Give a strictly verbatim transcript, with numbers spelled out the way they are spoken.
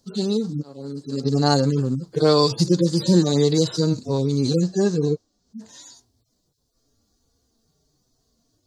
No, realmente no tiene nada de menos, ¿no? Pero si tú te fijas, la mayoría son o inmigrantes de